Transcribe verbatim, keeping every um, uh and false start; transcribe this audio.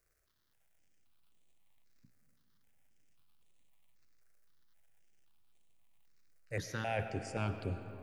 Exacto, exacto.